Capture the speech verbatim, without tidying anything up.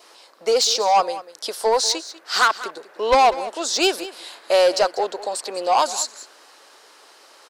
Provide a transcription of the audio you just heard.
deste homem que fosse rápido. Logo, inclusive, é, de acordo com os criminosos,